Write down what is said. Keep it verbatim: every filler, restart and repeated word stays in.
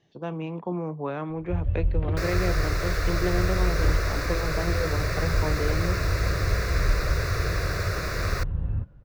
Eso también como juega muchos aspectos. Uno cree que de pronto simplemente como que le están preguntando y que no está respondiendo.